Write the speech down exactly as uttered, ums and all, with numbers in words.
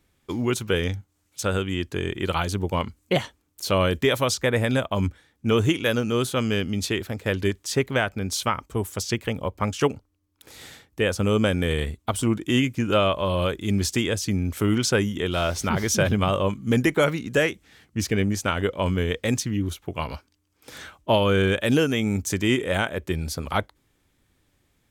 uger tilbage, så havde vi et, et rejseprogram. Ja. Så derfor skal det handle om noget helt andet, noget som min chef han kaldte tech-verdenens svar på forsikring og pension. Det er altså noget, man øh, absolut ikke gider at investere sine følelser i eller snakke særlig meget om. Men det gør vi i dag. Vi skal nemlig snakke om øh, antivirusprogrammer. Og øh, anledningen til det er, at den sådan ret